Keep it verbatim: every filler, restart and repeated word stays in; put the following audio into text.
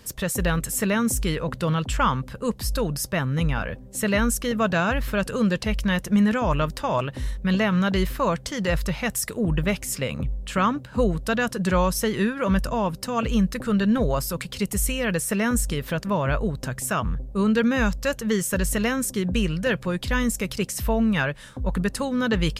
president Zelensky och Donald Trump uppstod spänningar. Zelensky var där för att underteckna ett mineralavtal men lämnade i förtid efter hätsk ordväxling. Trump hotade att dra sig ur om ett avtal inte kunde nås och kritiserade Zelensky för att vara otacksam. Under mötet visade Zelensky bilder på ukrainska krigsfångar och betonade vikten